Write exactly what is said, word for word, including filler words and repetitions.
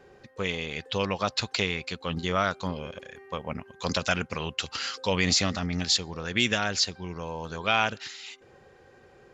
pues todos los gastos que, que conlleva pues, bueno, contratar el producto, como viene siendo también el seguro de vida, el seguro de hogar,